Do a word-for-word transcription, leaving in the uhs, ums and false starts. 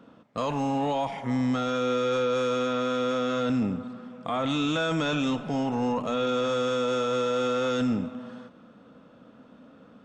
الرحمن علم القرآن